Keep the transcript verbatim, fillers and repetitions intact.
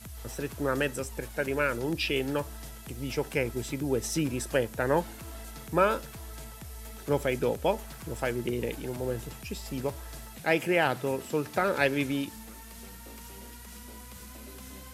una, stretta, una mezza stretta di mano, un cenno, che dice ok, questi due si rispettano, ma lo fai dopo, lo fai vedere in un momento successivo. Hai creato soltanto, avevi